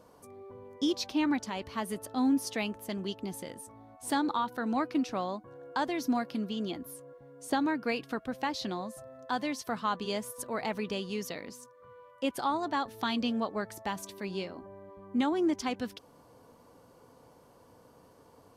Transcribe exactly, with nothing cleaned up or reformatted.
Each camera type has its own strengths and weaknesses. Some offer more control, others more convenience. Some are great for professionals, others for hobbyists or everyday users. It's all about finding what works best for you. Knowing the type of